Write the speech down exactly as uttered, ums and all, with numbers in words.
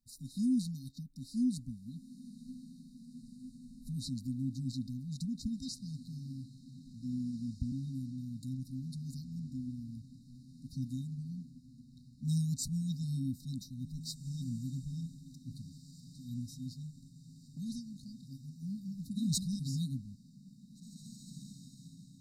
It's the Hughes matchup, the Hughes Bowl versus the New Jersey Devils. Do we treat this like uh, the, the bowl in uh, Game of Thrones? What was that one? The, uh, the Clegane Bowl? No, it's more the uh, Flint Tropics Bowl, the River Bowl. Okay, the end of the season. What was that one called? I, I, I forget what it's called, the River Bowl.